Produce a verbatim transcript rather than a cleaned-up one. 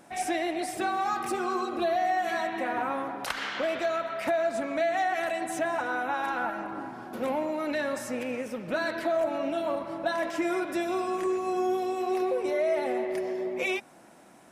Then you start to black out. Wake up cause you're mad and tired. No one else sees a black hole, no, like you do.